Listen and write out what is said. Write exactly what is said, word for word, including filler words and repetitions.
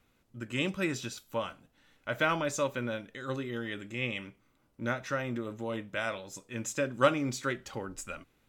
the gameplay is just fun. I found myself in an early area of the game, not trying to avoid battles, instead running straight towards them.